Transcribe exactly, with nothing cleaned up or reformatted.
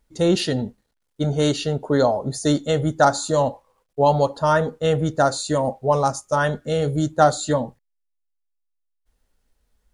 invitation in Haitian Creole. You say invitation one more time, invitation one last time, invitation.